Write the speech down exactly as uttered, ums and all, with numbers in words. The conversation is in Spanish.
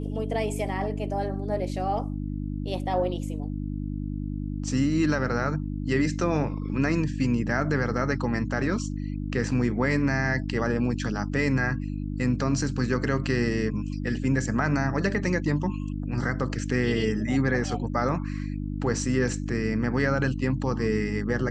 muy tradicional que todo el mundo leyó y está buenísimo. Sí, la verdad, y he visto una infinidad de verdad de comentarios que es muy buena, que vale mucho la pena. Entonces, pues yo creo que el fin de semana, o ya que tenga tiempo, un rato que esté Sí, libre, también. desocupado, pues sí, este, me voy a dar el tiempo de verla